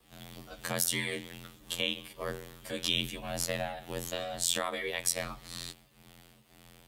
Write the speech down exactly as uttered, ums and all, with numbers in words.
a custard cake or cookie, if you want to say that, with a strawberry exhale.